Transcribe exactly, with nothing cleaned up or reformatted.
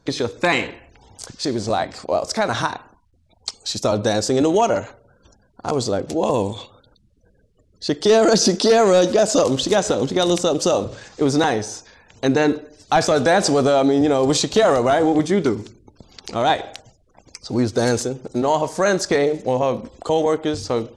It's your thing. She was like, well, it's kind of hot. She started dancing in the water. I was like, whoa. Shakira, Shakira, you got something. She got something. She got a little something, something. It was nice. And then I started dancing with her. I mean, you know, with Shakira, right? What would you do? All right. So we was dancing. And all her friends came, all her co-workers, her